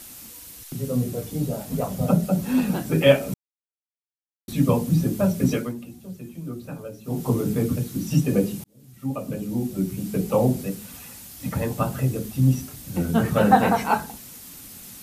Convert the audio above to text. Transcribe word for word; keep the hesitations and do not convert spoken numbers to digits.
C'est dans mes papiers, il ne regarde pas. Super, en plus, ce n'est pas spécialement une question, c'est une observation qu'on me fait presque systématiquement, jour après jour, depuis septembre. C'est quand même pas très optimiste, euh, de fin de texte.